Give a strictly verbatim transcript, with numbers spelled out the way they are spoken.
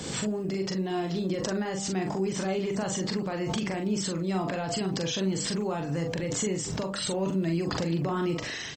Fundit në lindje të mesme ku Izraeli tha se trupat e tij kanë nisur një operacion të shënjestruar dhe preciz toksor në jug të Libanit